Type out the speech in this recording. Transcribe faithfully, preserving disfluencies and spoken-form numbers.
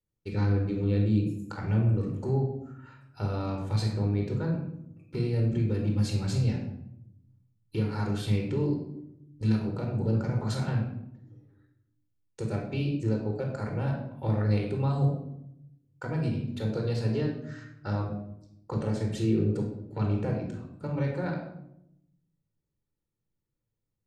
Ketika lebih mulia di karena menurutku, eee, vasektomi itu kan pilihan pribadi masing-masing ya, yang harusnya itu dilakukan bukan karena paksaan, tetapi dilakukan karena orangnya itu mau. Karena gini, contohnya saja, eee, kontrasepsi untuk wanita gitu, kan mereka